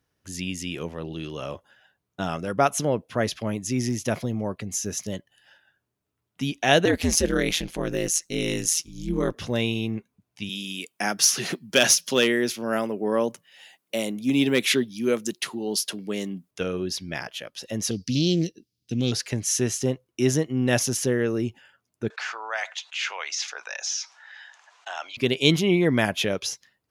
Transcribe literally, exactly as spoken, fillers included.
Z Z over Lulo. Um, they're about similar price point. Z Z is definitely more consistent. The other consideration for this is you are playing the absolute best players from around the world, and you need to make sure you have the tools to win those matchups. And so being the most consistent isn't necessarily the correct choice for this. Um, you're going to engineer your matchups